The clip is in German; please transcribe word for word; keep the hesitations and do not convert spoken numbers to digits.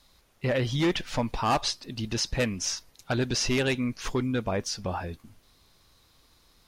Er erhielt vom Papst die Dispens, alle bisherigen Pfründe beizubehalten.